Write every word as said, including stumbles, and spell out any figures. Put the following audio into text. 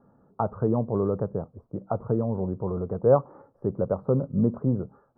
attrayant pour le locataire. Et ce qui est attrayant aujourd'hui pour le locataire, c'est que la personne maîtrise